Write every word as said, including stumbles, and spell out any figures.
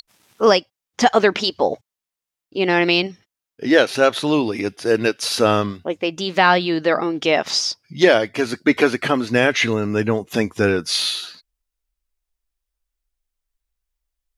like to other people. You know what I mean? Yes, absolutely. It's and it's um, like they devalue their own gifts. Yeah, because because it comes naturally, and they don't think that it's